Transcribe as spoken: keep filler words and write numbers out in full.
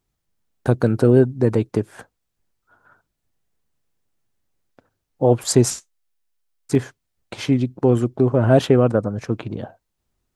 Takıntılı dedektif. Obsesif kişilik bozukluğu falan her şey vardı adamda, çok iyi ya.